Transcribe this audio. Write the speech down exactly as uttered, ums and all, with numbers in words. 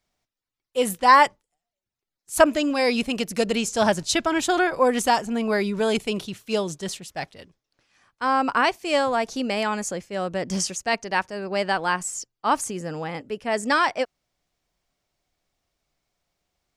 is that something where you think it's good that he still has a chip on his shoulder, or is that something where you really think he feels disrespected? Um, I feel like he may honestly feel a bit disrespected after the way that last offseason went, because not it